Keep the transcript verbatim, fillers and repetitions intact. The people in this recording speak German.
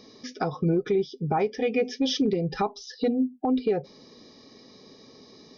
Es ist auch möglich, Beiträge zwischen den Tabs hin und her